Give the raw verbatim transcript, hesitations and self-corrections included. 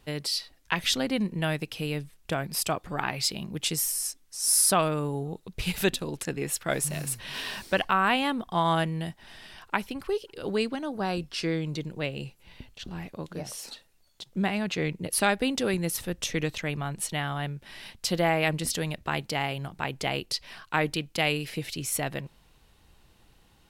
actually didn't know the key of Don't Stop Writing, which is so pivotal to this process. Mm. But I am on, I think we we went away June, didn't we? July, August, yes. May or June. So I've been doing this for two to three months now. I'm today I'm just doing it by day, not by date. I did day fifty-seven.